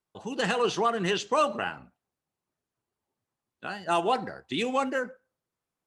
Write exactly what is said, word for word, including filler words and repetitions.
Who the hell is running his program? I, I wonder. Do you wonder?